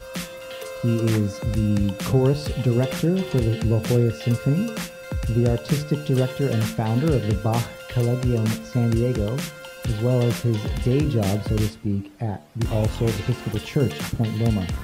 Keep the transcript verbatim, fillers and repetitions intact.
He is the chorus director for the La Jolla Symphony, the artistic director and founder of the Bach Collegium San Diego, as well as his day job, so to speak, at the All Souls Episcopal Church, Point Loma.